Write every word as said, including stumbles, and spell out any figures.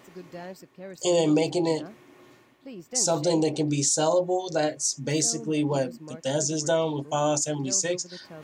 and then making it something that can be sellable. That's basically what Bethesda's done with Fallout seventy-six.